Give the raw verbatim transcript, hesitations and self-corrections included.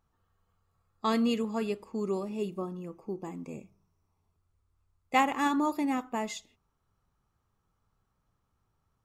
آن نیروهای کور و حیوانی و کوبنده. در اعماق نقبش